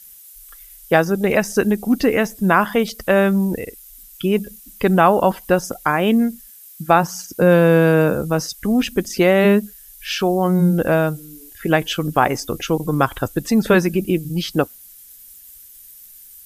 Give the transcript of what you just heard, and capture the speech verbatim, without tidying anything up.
Ja, so eine erste, eine gute erste Nachricht ähm, geht genau auf das ein, was äh, was du speziell schon ähm, vielleicht schon weißt und schon gemacht hast, beziehungsweise geht eben nicht noch